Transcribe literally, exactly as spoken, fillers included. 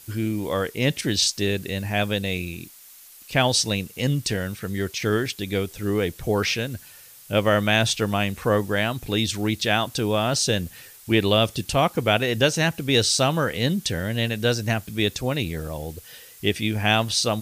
who are interested in having a counseling intern from your church to go through a portion of our mastermind program, please reach out to us, and we'd love to talk about it. It doesn't have to be a summer intern, and it doesn't have to be a twenty-year-old. If you have some